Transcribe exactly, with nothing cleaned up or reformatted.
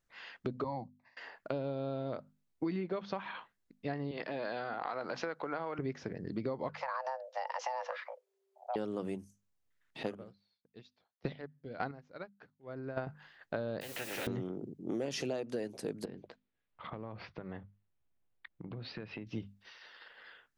بالجواب. آه واللي يجاوب صح يعني آه على الأسئلة كلها هو اللي بيكسب، يعني اللي بيجاوب أكتر عدد أسئلة صح. يلا بينا. حلو. خلاص قشطة. تحب أنا أسألك ولا آه أنت تسألني؟ مم، ماشي، لا ابدأ انت ابدأ انت. خلاص تمام. بص يا سيدي،